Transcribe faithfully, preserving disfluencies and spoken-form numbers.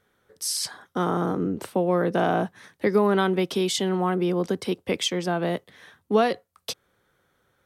um, for the, they're going on vacation and want to be able to take pictures of it. What